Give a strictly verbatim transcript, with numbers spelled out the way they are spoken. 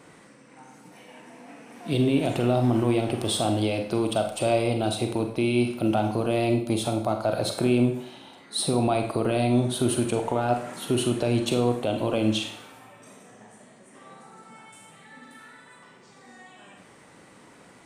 Ini adalah menu yang dipesan, yaitu capcay, nasi putih, kentang goreng, pisang bakar es krim, siomay goreng, susu coklat, susu teh hijau, dan orange.